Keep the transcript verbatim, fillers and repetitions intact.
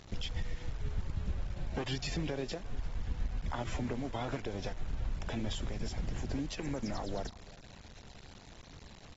በድርጅትም ደረጃ አልፎም ደግሞ በሀገር ደረጃ ከነሱ ጋር የተሳተፉትን ጭምር ነው አዋርድ